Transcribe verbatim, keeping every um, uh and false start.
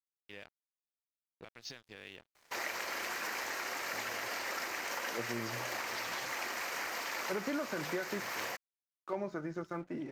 idea. La presencia de ella. ¿Pero quién lo sentía así? ¿Cómo se dice, Santi?